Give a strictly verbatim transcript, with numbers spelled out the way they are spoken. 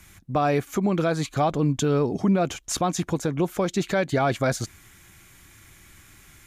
bei fünfunddreißig Grad und äh, hundertzwanzig Prozent Luftfeuchtigkeit. Ja, ich weiß es.